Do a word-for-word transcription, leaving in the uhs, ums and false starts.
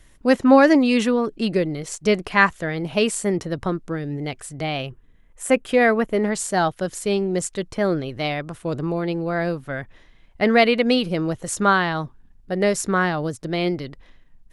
With more than usual eagerness did Catherine hasten to the pump room the next day, secure within herself of seeing Mister Tilney there before the morning were over, and ready to meet him with a smile. But no smile was demanded.